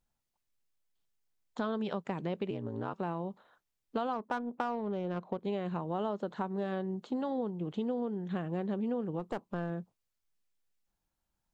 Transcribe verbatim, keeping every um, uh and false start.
ถ้าเรามีโอกาสได้ไปเรียนเมืองนอกแล้วแล้วเราตั้งเป้าในอนาคตยังไงคะว่าเราจะทำงานที่นู่นอยู่ที่นู่นหางานทำที่นู่นหรือว่ากลับมา